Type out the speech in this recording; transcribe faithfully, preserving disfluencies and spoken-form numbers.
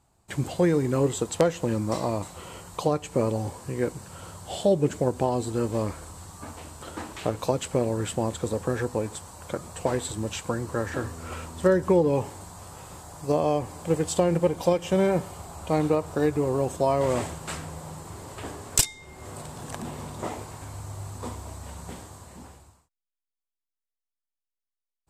completely notice, especially in the uh, clutch pedal, you get a whole bunch more positive uh, uh, clutch pedal response because the pressure plate's got twice as much spring pressure. It's very cool though. The, uh, but if it's time to put a clutch in it, time to upgrade to a real flywheel.